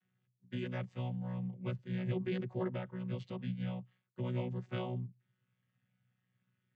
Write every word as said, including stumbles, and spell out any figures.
be in that film room with, you know, he'll be in the quarterback room. He'll still be, you know, going over film.